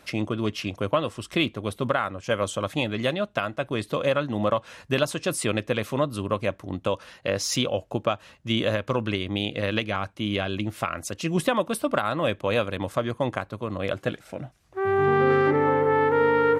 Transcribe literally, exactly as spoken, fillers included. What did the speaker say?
cinque due cinque. Quando fu scritto questo brano, cioè verso la fine degli anni ottanta, questo era il numero dell'associazione Telefono Azzurro, che appunto eh, si occupa di eh, problemi eh, legati all'infanzia. Ci gustiamo questo brano e poi avremo Fabio Concato con noi al telefono.